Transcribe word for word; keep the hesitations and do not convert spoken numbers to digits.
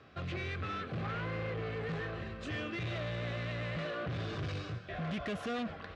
Indicação